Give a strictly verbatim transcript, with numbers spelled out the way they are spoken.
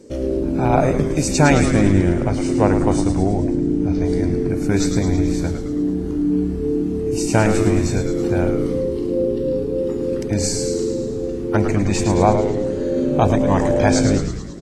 Uh, it, it's changed me uh, right across the board, I think. And the first thing is, uh, it's changed me is that uh, is unconditional love. I think my capacity